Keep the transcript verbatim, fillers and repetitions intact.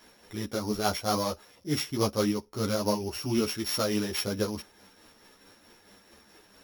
létrehozásával és hivatali jogkörrel való súlyos visszaéléssel gyanús